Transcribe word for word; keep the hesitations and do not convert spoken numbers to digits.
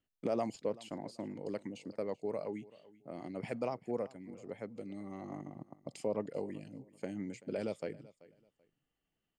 لا لا، ما اخترتش. انا اصلا بقول لك مش متابع كوره قوي. آه، انا بحب العب كوره، كان مش بحب ان انا اتفرج قوي يعني، فاهم؟ مش بالعيله فايده.